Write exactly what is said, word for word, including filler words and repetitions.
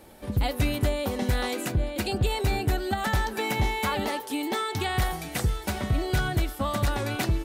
Every day and night, you can give me good loving. I like you now, girl. You no need for worry.